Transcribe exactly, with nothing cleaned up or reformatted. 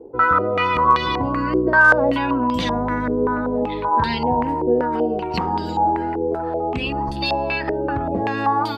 നിന്ദാനം ഞാൻ അനുഭവിച്ചു നിൻ സ്നേഹം ഞാൻ